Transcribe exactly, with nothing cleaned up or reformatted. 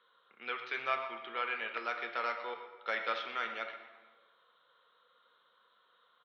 Neurtzen da kulturaren eraldaketarako gaitasuna Iñakik.